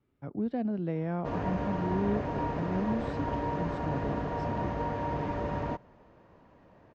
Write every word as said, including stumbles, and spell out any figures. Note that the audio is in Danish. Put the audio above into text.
er uddannet lærer, og hun har levet af at lave musik en stor del af sit liv.